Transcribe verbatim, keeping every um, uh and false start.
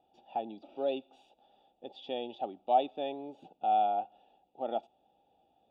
how news breaks. It's changed how we buy things, uh, whether that's